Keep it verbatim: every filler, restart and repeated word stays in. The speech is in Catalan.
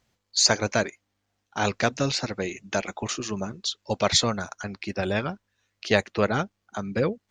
Secretari: el cap del Servei de Recursos Humans o persona en qui delegue, qui actuarà amb veu